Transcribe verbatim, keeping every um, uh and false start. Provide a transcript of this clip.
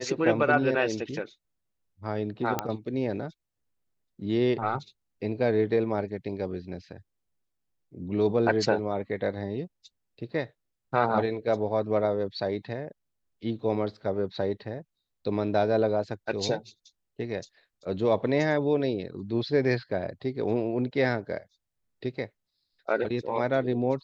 जो मुझे बता कंपनी है ना देना इनकी, स्ट्रक्चर। हाँ इनकी जो हाँ कंपनी है ना, ये हाँ। इनका रिटेल मार्केटिंग का बिजनेस है। ग्लोबल अच्छा। रिटेल मार्केटर हैं ये। ठीक है। हाँ और हाँ। इनका बहुत बड़ा वेबसाइट है, ई कॉमर्स का वेबसाइट है। तुम अंदाज़ा लगा सकते हो। अच्छा। ठीक है। और जो अपने यहाँ है वो नहीं है, वो दूसरे देश का है। ठीक है, उन, उनके यहाँ का है। ठीक है। अरे और ये तुम्हारा बाप रे। रिमोट